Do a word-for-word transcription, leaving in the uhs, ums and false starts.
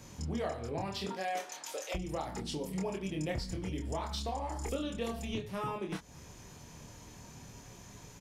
We are a launching pad for any rocket. So if you want to be the next comedic rock star, Philadelphia Comedy